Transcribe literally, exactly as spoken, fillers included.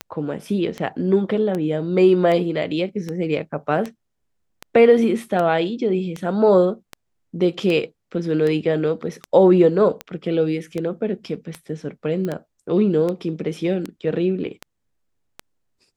¿cómo así? O sea, nunca en la vida me imaginaría que eso sería capaz, pero si estaba ahí, yo dije, es a modo de que pues uno diga, no, pues obvio no, porque lo obvio es que no, pero que pues te sorprenda. Uy, no, qué impresión, qué horrible.